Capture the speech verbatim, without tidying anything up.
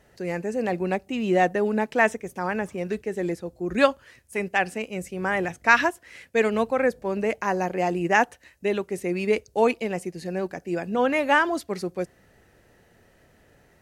estudiantes en alguna actividad de una clase que estaban haciendo y que se les ocurrió sentarse encima de las cajas, pero no corresponde a la realidad de lo que se vive hoy en la institución educativa. No negamos, por supuesto,